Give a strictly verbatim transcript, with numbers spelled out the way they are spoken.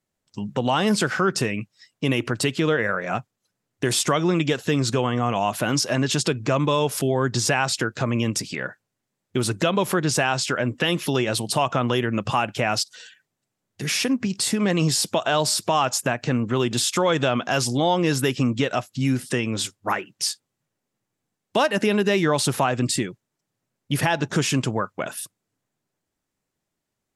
the Lions are hurting in a particular area. They're struggling to get things going on offense, and it's just a gumbo for disaster coming into here. It was a gumbo for disaster, and thankfully, as we'll talk on later in the podcast, there shouldn't be too many sp- else spots that can really destroy them as long as they can get a few things right. But at the end of the day, you're also five and two. You've had the cushion to work with.